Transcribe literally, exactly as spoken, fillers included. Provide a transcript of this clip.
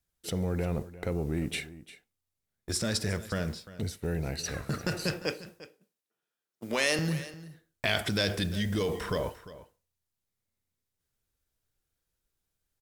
somewhere down at Pebble Beach. It's nice to have friends. It's very nice to have friends. When, after that, did you go pro?